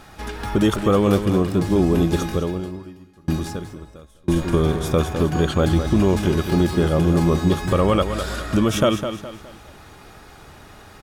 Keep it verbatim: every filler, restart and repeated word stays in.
په دې خپرونه کې نور د دوه ونې د خپرونې وړي دي په بستر کې تاسو په ستاسو په برېښنالیکونو ټلیفوني پیغامونو مبني خپرونه د مشال